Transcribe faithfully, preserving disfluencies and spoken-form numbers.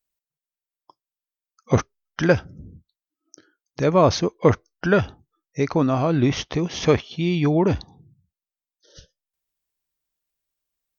Ørtle. Det var så ørtle. Jeg kunne ha lyst til å søkke i jordet.